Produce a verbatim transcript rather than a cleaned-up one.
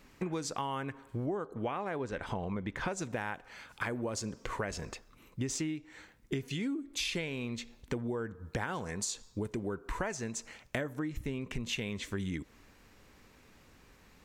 was on work while I was at home, and because of that, I wasn't present. You see, if you change the word balance with the word presence, everything can change for you.